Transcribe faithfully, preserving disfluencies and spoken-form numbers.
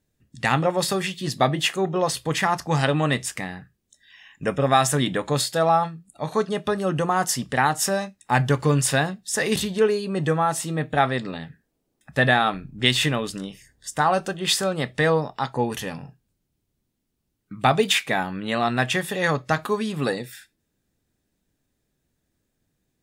Dámrovo soužití s babičkou bylo zpočátku harmonické. Doprovázel ji do kostela, ochotně plnil domácí práce a dokonce se i řídil jejími domácími pravidly. Teda většinou z nich. Stále totiž silně pil a kouřil. Babička měla na Jeffreyho takový vliv,